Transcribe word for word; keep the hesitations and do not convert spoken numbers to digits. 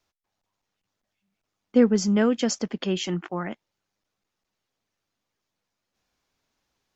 There was no justification for it.